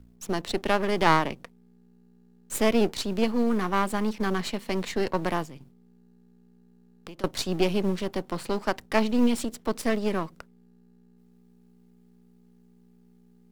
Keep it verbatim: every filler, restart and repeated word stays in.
jsme připravili dárek. Sérii příběhů navázaných na naše feng shui obrazy. Tyto příběhy můžete poslouchat každý měsíc po celý rok.